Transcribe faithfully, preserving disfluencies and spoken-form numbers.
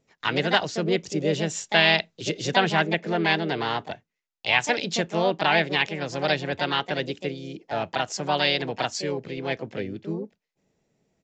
A mně teda osobně přijde, že, jste, že, že tam žádný takové jméno nemáte. Já jsem i četl právě v nějakých rozhovorech, že vy tam máte lidi, kteří uh, pracovali nebo pracují přímo jako pro YouTube.